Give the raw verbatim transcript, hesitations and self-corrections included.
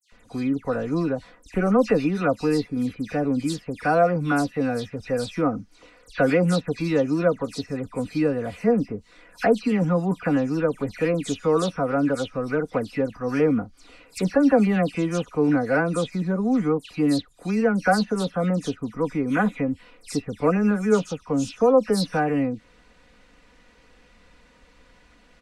acudir por ayuda, pero no pedirla puede significar hundirse cada vez más en la desesperación. Tal vez no se pide ayuda porque se desconfía de la gente. Hay quienes no buscan ayuda pues creen que solos habrán de resolver cualquier problema. Están también aquellos con una gran dosis de orgullo, quienes cuidan tan celosamente su propia imagen que se ponen nerviosos con solo pensar en el